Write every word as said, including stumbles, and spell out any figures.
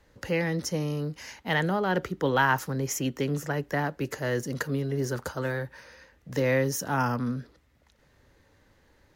parenting. And I know a lot of people laugh when they see things like that because in communities of color, there's um,